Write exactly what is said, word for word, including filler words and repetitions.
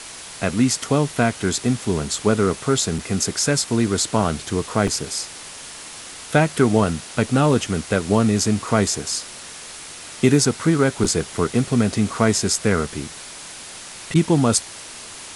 At least twelve factors influence whether a person can successfully respond to a crisis. Factor one. Acknowledgement that one is in crisis. It is a prerequisite for implementing crisis therapy. People must